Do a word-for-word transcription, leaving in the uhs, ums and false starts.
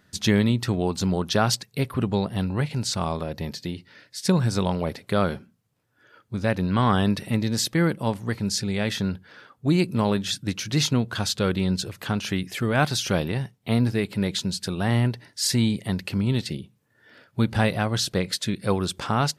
His journey towards a more just, equitable and reconciled identity still has a long way to go. With that in mind, and in a spirit of reconciliation, we acknowledge the traditional custodians of country throughout Australia and their connections to land, sea and community. We pay our respects to elders past,